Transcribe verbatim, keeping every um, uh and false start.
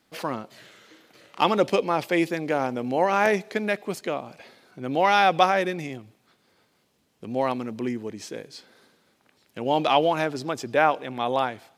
front. I'm going to put my faith in God. And the more I connect with God, and the more I abide in him, the more I'm going to believe what he says. And I won't have as much doubt in my life.